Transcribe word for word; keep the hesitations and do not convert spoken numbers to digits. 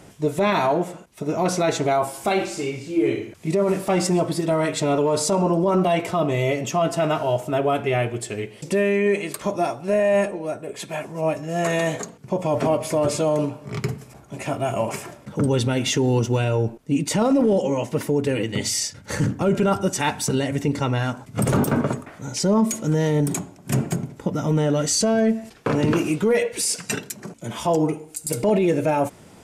the valve, for the isolation valve, faces you. You don't want it facing the opposite direction, otherwise someone will one day come here and try and turn that off and they won't be able to. What to do is pop that up there. Oh, that looks about right there. Pop our pipe slice on and cut that off. Always make sure as well that you turn the water off before doing this. Open up the taps and let everything come out. That's off, and then pop that on there like so, and then get your grips and hold the body of the valve